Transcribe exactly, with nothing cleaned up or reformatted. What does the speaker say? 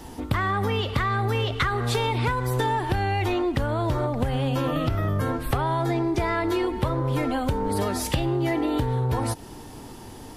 Owie, owie, ouch, it helps the hurting go away. Falling down, you bump your nose or skin your knee.